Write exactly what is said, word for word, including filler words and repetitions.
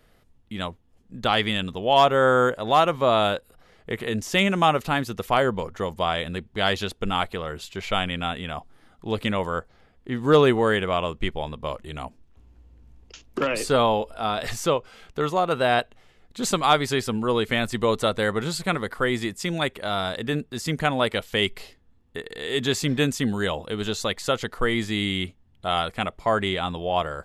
you know, diving into the water. A lot of uh, insane amount of times that the fireboat drove by and the guy's just binoculars, just shining on, you know, looking over. You're really worried about all the people on the boat, you know. Right. So, uh, so there's a lot of that. Just some, obviously, some really fancy boats out there, but just kind of a crazy. It seemed like uh, it didn't. It seemed kind of like a fake. It, it just seemed didn't seem real. It was just like such a crazy uh, kind of party on the water.